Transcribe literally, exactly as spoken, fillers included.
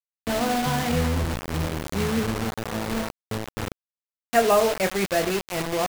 Hello everybody and welcome